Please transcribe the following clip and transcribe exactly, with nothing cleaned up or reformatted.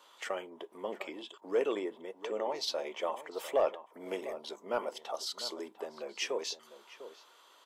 Trained monkeys readily admit to an ice age after the flood. Millions of mammoth tusks leave them no choice.